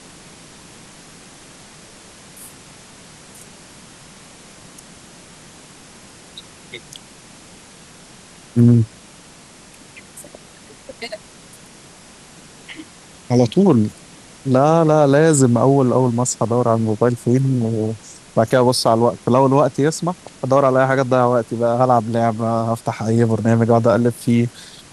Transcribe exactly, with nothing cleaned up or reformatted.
مم. على طول. لا لا، لازم اول اول ما اصحى ادور على الموبايل فين، وبعد كده ابص على الوقت، لو الوقت يسمح ادور على اي حاجه تضيع وقتي بقى، هلعب لعبه، هفتح اي برنامج اقعد اقلب فيه.